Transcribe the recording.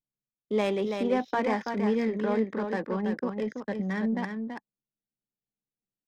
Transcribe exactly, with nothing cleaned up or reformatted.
La elegida para asumir el rol protagónico es Fernanda